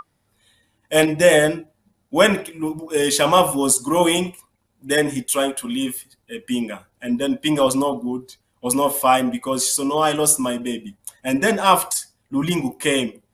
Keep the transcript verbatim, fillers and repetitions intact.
And then when uh, Shamavu was growing, then he tried to leave uh, Pinga. And then Pinga was not good, was not fine, because so no, I lost my baby. And then after Lulingu came,